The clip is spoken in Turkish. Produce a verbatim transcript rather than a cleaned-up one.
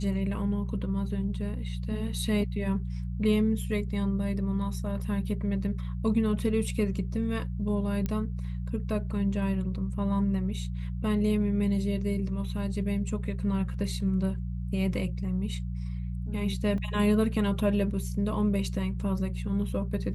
Jenny onu okudum az önce. İşte şey diyor. Liam'in sürekli yanındaydım. Onu asla terk etmedim. O gün otele üç kez gittim ve bu olaydan kırk dakika önce ayrıldım falan demiş. Ben Liam'in menajeri değildim. O sadece benim çok yakın arkadaşımdı diye de eklemiş. Yani Hmm. işte ben ayrılırken otel lobisinde on beşten fazla kişi onunla sohbet